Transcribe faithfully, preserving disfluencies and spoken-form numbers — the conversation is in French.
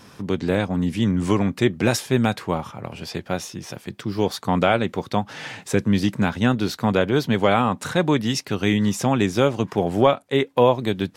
Baudelaire, on y vit une volonté blasphématoire. Alors je ne sais pas si ça fait toujours scandale et pourtant cette musique n'a rien de scandaleuse, mais voilà un très beau disque réunissant les œuvres pour voix et orgue de